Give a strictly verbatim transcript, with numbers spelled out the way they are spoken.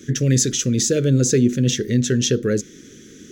You're twenty-six, twenty-seven. Let's say you finish your internship, res-